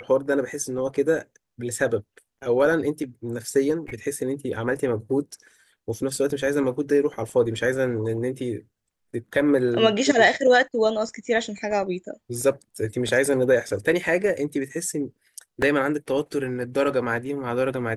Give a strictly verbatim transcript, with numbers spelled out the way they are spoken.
الحوار ده انا بحس ان هو كده لسبب. اولا انت نفسيا بتحسي ان انت عملتي مجهود، وفي نفس الوقت مش عايزه المجهود ده يروح على الفاضي، مش عايزه ان إن انت تكمل وما تجيش على المجهود. اخر وقت وانقص كتير عشان حاجة عبيطة. بالظبط، انت مش عايزه ان ده يحصل. تاني حاجه انت بتحسي إن دايما عندك توتر ان الدرجه مع دي مع درجه مع